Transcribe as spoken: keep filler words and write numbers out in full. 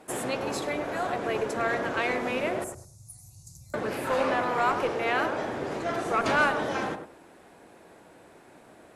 This is Nikki Stringfield. I play guitar in the Iron Maidens with Full Metal Rocket now. Rock on!